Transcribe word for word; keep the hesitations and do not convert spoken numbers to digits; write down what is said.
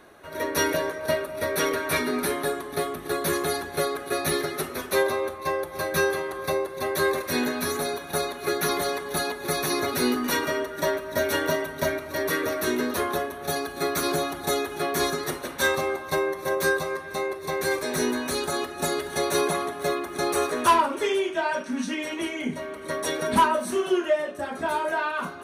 Amida Kujini